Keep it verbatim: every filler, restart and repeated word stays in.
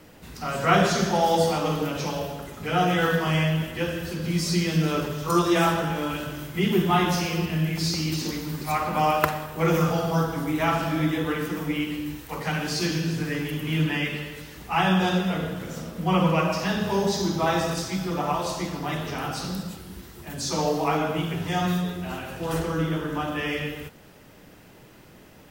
Uh, drive to Sioux Falls, I live in Mitchell, get on the airplane, get to D C in the early afternoon, meet with my team in D C so we can talk about what other homework do we have to do to get ready for the week, what kind of decisions do they need me to make. I am then a, one of about ten folks who advised the Speaker of the House, Speaker Mike Johnson. And so I would meet with him at four thirty every Monday.